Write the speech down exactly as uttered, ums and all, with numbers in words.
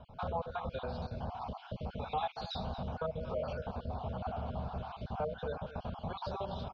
nice curly pressure.